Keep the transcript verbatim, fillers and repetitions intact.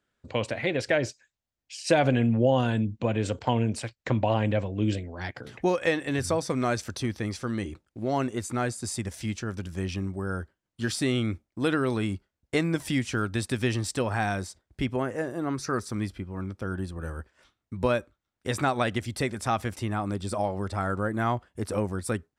opposed to, hey, this guy's seven and one, but his opponents combined have a losing record. Well, and, and it's also nice for two things for me. One, it's nice to see the future of the division where you're seeing literally in the future, this division still has people, and I'm sure some of these people are in the thirties or whatever, but it's not like if you take the top fifteen out and they just all retired right now, it's over. It's like